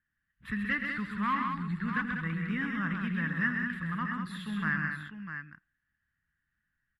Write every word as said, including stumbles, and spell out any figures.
Tella-d tuffɣa n ugdud aqbayli ɣer yiberdan deg temnaḍt n Ṣumam.